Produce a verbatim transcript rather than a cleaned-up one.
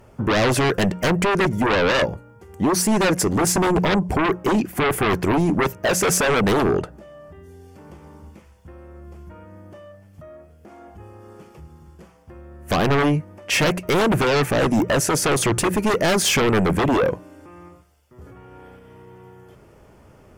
browser and enter the U R L. You'll see that it's listening on port eight four four three with S S L enabled. Finally, check and verify the S S L certificate as shown in the video.